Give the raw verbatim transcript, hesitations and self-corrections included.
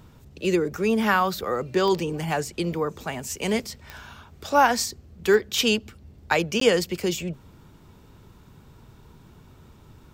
either a greenhouse or a building that has indoor plants in it, plus dirt cheap ideas because you